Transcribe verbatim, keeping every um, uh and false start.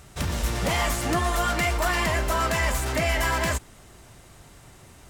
Desnudo mi cuerpo, vestida de